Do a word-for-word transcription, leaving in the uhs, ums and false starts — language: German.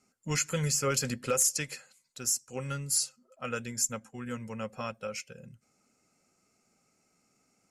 Ursprünglich sollte die Plastik des Brunnens allerdings Napoleon Bonaparte darstellen.